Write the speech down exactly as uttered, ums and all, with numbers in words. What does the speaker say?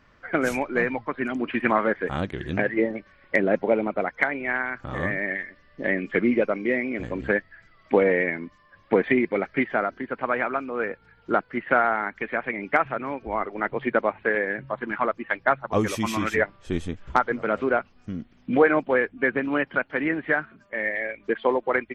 le, hemos, le hemos cocinado muchísimas veces. Ah, qué bien. En, en la época de Matalascañas, ah. eh, en Sevilla también, entonces, pues pues sí, pues las pizzas, las pizzas estabais hablando de las pizzas que se hacen en casa, ¿no? Con alguna cosita para hacer, para hacer mejor la pizza en casa, porque oh, los sí, hornos sí, no llegan sí, sí. a temperatura. Mm. Bueno, pues desde nuestra experiencia, eh, de solo cuarenta